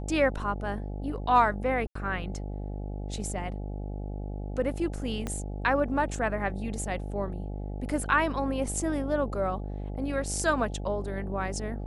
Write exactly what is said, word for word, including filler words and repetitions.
"Dear Papa, you are very kind," she said. "But if you please, I would much rather have you decide for me, because I am only a silly little girl, and you are so much older and wiser."